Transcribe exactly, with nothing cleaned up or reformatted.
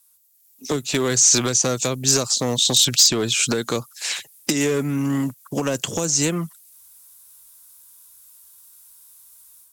Ok, ouais, c'est, bah, ça va faire bizarre sans, sans celui-ci, ouais, je suis d'accord. Et euh, pour la troisième,